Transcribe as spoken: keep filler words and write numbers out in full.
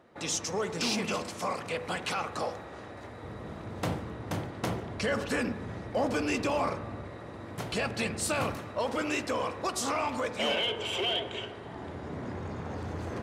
Destroy the ship. Do not forget my cargo. Captain, open the door. Captain, sir, open the door. What's wrong with you? Ahead flank.